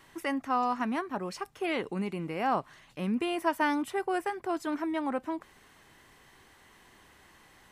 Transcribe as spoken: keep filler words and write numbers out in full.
센터 하면 바로 샤킬 오닐인데요. 엔비에이 사상 최고의 센터 중 한 명으로 평